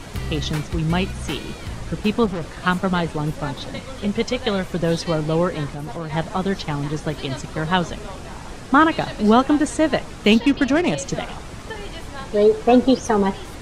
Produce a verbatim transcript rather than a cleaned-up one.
patients we might see for people who have compromised lung function, in particular for those who are lower income or have other challenges like insecure housing. Monica, welcome to Civic. Thank you for joining us today. Great. Thank you so much.